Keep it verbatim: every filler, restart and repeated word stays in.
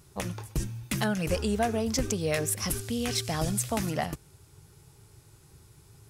Only the Eva range of deos has pH balance formula.